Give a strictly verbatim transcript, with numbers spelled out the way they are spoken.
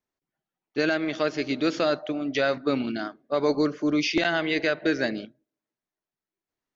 دلم میخواست یکی دو ساعت تو اون جو بمونم و با گلفروشیه هم یه گپ بزنیم.